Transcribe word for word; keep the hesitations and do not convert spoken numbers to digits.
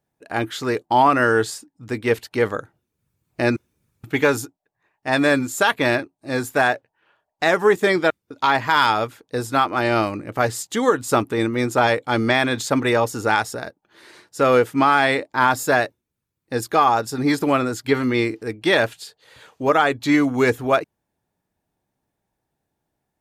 actually honors the gift giver. And because, and then second is that everything that I have is not my own. If I steward something, it means I, I manage somebody else's asset. So if my asset is God's and he's the one that's given me the gift, what I do with what